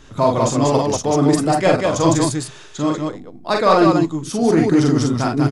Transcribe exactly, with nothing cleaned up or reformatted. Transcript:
Kaukalassa nolla plus kolme, mistä tämä kertoo? Se on siis se on aika lailla niin suuri kysymys, kun